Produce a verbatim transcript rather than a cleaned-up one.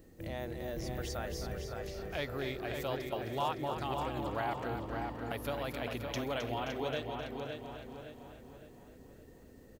and as precise. I agree. I felt a lot more confident in the Raptor. I felt like I could do what I wanted with it.